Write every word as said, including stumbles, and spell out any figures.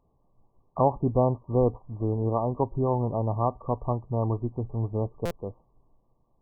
Auch die Bands selbst sehen ihre Eingruppierung in eine Hardcore-Punk-nahe Musikrichtung sehr skeptisch.